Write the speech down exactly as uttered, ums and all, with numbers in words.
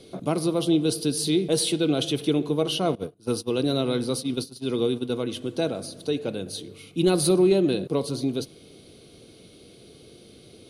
bardzo ważnej inwestycji S siedemnaście w kierunku Warszawy. Zezwolenia na realizację inwestycji drogowej wydawaliśmy teraz, w tej kadencji już. I nadzorujemy proces inwestycji.